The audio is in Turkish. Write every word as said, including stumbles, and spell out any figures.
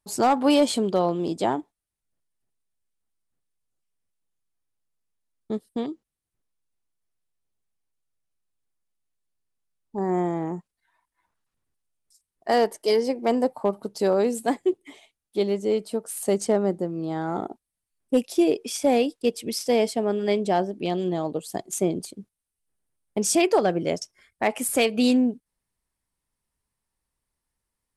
Sınav bu yaşımda olmayacağım. Hı hı. He. Evet, gelecek beni de korkutuyor o yüzden geleceği çok seçemedim ya. Peki şey, geçmişte yaşamanın en cazip yanı ne olur sen, senin için? Hani şey de olabilir. Belki sevdiğin